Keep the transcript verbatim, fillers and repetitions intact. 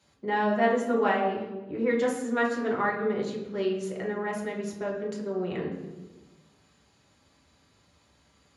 No, that is the way. You hear just as much of an argument as you please, and the rest may be spoken to the wind.